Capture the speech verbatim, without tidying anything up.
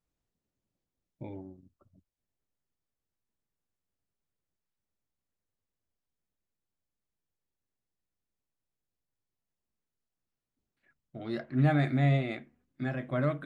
Mm, uy, mira, me, me, me recuerdo